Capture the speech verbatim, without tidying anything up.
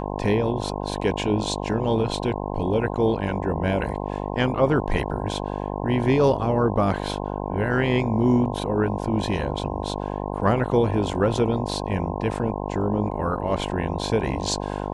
tales, sketches, journalistic, political, and dramatic, and other papers reveal Auerbach's varying moods or enthusiasms, chronicle his residence in different German or Austrian cities,